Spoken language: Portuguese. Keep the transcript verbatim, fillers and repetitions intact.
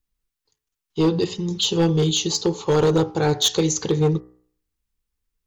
Eu definitivamente estou fora da prática escrevendo